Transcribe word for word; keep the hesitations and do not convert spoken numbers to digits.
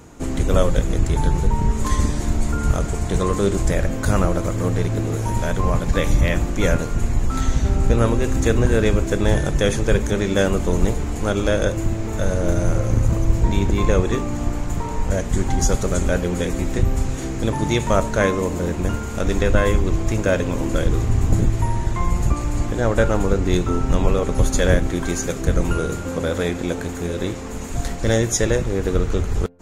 കുട്ടികൾ അവിടെ എത്തിയിട്ടുണ്ട്. ആ കുട്ടികളുടെ ഒരു തിരക്കാണ് അവിടെ കണ്ടുകൊണ്ടിരിക്കുന്നത്. എല്ലാവരും വളരെ ഹാപ്പിയാണ്. പിന്നെ നമുക്ക് ചെന്ന് കയറിയപ്പോൾ തന്നെ അത്യാവശ്യം തിരക്കുകളില്ല എന്ന് തോന്നി. നല്ല രീതിയിൽ അവർ ആക്ടിവിറ്റീസൊക്കെ നല്ല അടിപൊളിയാക്കിയിട്ട്, പിന്നെ പുതിയ പാർക്കായതുകൊണ്ട് തന്നെ അതിൻ്റേതായ വൃത്തിയും കാര്യങ്ങളും ഉണ്ടായിരുന്നു. പിന്നെ അവിടെ നമ്മൾ എന്ത് ചെയ്തു, നമ്മൾ അവിടെ കുറച്ച് ചില ആക്ടിവിറ്റീസിലൊക്കെ നമ്മൾ കുറേ റൈഡിലൊക്കെ കയറി. പിന്നെ അതിൽ ചില റൈഡുകൾക്ക്